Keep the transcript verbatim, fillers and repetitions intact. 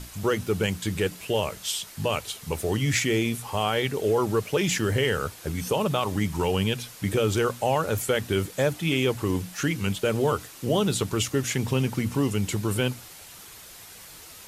Break the bank to get plugs. But before you shave, hide, or replace your hair, have you thought about regrowing it? Because there are effective F D A-approved treatments that work. One is a prescription clinically proven to prevent